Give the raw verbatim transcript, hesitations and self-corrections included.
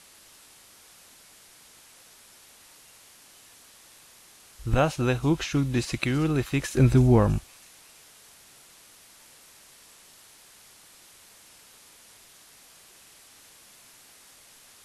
Thus the hook should be securely fixed in the worm.